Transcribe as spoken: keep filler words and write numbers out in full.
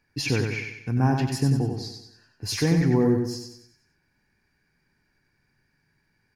Research the magic symbols, the strange words.